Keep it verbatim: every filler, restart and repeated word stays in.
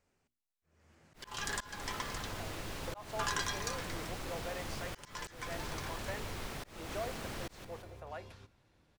that's all for this video. We hope you're all very excited to see the events and content. If you enjoyed, please support it with a like.